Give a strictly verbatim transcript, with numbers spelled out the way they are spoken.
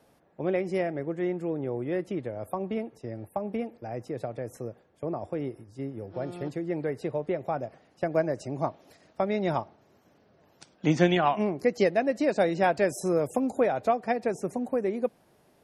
我们连线美国之音驻纽约记者方冰，请方冰来介绍这次首脑会议以及有关全球应对气候变化的相关的情况。方冰，你好。林晨，你好。嗯，给简单的介绍一下这次峰会啊，召开这次峰会的一个